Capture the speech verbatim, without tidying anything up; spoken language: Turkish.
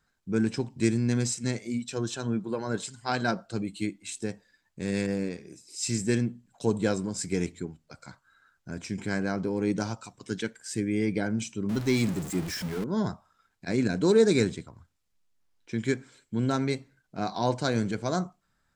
böyle çok derinlemesine iyi çalışan uygulamalar için hala tabii ki işte e, sizlerin kod yazması gerekiyor mutlaka. E, çünkü herhalde orayı daha kapatacak seviyeye gelmiş durumda değildir diye düşünüyorum ama ya ileride oraya da gelecek ama. Çünkü bundan bir altı ay önce falan